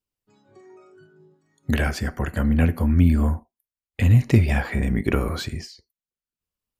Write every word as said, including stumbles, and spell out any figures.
Gracias por caminar conmigo en este viaje de microdosis.